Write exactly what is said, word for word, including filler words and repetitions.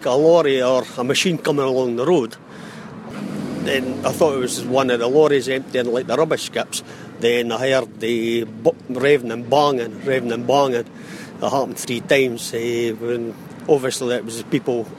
A lorry or a machine coming along the road, then I thought it was one of the lorries emptying like the rubbish skips. Then I heard the revving and banging, revving and banging. It happened three times. Uh, when obviously it was the people